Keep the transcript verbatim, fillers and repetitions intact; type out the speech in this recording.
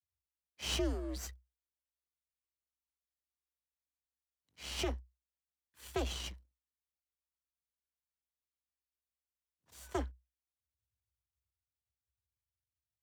shoes. Sh, fish. Th,